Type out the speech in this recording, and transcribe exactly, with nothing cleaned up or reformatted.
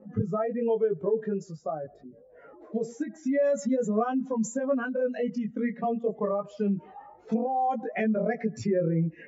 presiding over a broken society. For six years, he has run from seven hundred eighty-three counts of corruption, fraud, and racketeering